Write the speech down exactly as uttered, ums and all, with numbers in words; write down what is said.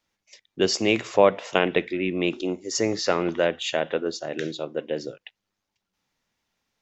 The snake fought frantically, making hissing sounds that shatter the silence of the desert.